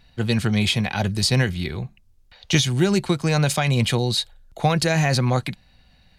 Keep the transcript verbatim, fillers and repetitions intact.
of information out of this interview. Just really quickly on the financials, Quanta has a market